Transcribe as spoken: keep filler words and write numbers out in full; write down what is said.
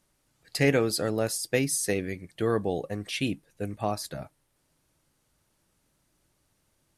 Potatoes are less space-saving, durable, and cheap than pasta.